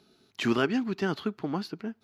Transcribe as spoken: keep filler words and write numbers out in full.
Tu voudrais bien goûter un truc pour moi, s'il te plaît?